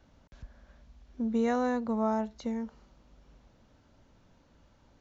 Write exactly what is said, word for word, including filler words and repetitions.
белая гвардия